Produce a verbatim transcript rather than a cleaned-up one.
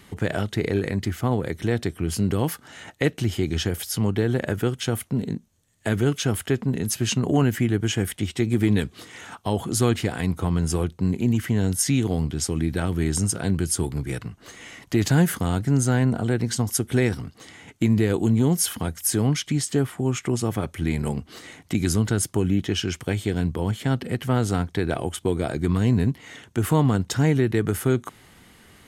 Per R T L N T V erklärte Klüssendorf, etliche Geschäftsmodelle erwirtschaften in erwirtschafteten inzwischen ohne viele Beschäftigte Gewinne. Auch solche Einkommen sollten in die Finanzierung des Solidarwesens einbezogen werden. Detailfragen seien allerdings noch zu klären. In der Unionsfraktion stieß der Vorstoß auf Ablehnung. Die gesundheitspolitische Sprecherin Borchardt etwa sagte der Augsburger Allgemeinen, bevor man Teile der Bevölkerung